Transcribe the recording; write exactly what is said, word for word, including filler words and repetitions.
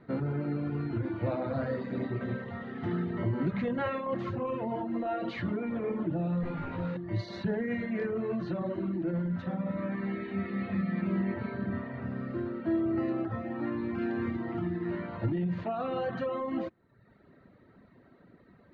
reply. I'm looking out for my true love. He sails on the tide. And if I don't